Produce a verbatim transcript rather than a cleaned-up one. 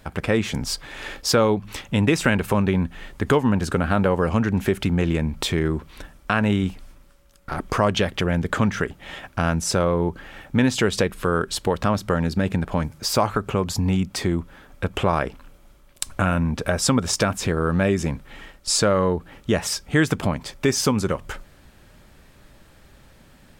applications. So in this round of funding, the government is going to hand over one hundred fifty million to any uh, project around the country. And so Minister of State for Sport Thomas Byrne is making the point soccer clubs need to apply. And uh, some of the stats here are amazing. So yes, here's the point. This sums it up.